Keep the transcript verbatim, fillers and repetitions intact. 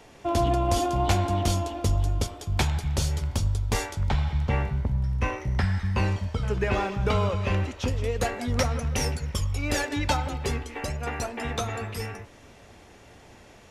To them and door, the trade at the rank, in a the bank, and find the bank.